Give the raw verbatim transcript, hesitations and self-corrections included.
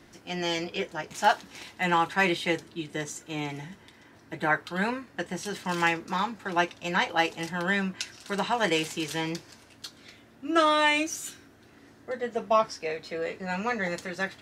and then it lights up. And I'll try to show you this in a dark room, but this is for my mom for like a nightlight in her room for the holiday season. Nice! Where did the box go to it? Because I'm wondering if there's extra